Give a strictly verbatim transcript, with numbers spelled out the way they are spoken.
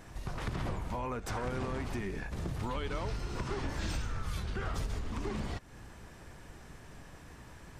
A volatile idea. Righto.